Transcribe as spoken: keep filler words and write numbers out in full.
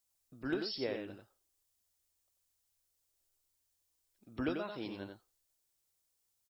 Bleu ciel. Bleu marine.